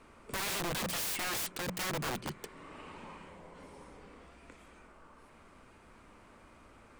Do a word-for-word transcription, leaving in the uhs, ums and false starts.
Может быть, сейчас что-то будет.